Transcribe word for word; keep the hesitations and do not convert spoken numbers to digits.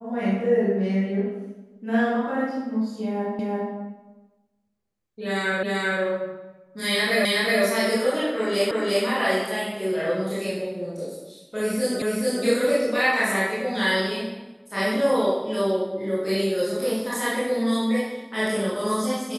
como gente del medio, nada más para chismosear. Claro, claro. No hay apego, no hay apego. O sea, yo creo que el problema, el problema radica en que duraron mucho tiempo juntos. Porque si tú- porque si tú- yo creo que tú para casarte con alguien, ¿sabes lo, lo, lo peligroso que es casarte con un hombre al que no conoces?